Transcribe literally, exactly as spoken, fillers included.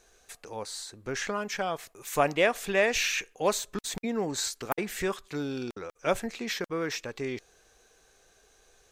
aus Büschlandschaft. Von der Fläche aus plus minus drei Viertel öffentliche Bürger,